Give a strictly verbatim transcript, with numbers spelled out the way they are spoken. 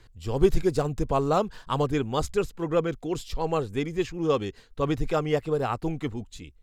যবে থেকে জানতে পারলাম আমাদের মাস্টার্স প্রোগ্রামের কোর্স ছয় মাস দেরিতে শুরু হবে, তবে থেকে আমি একেবারে আতঙ্কে ভুগছি।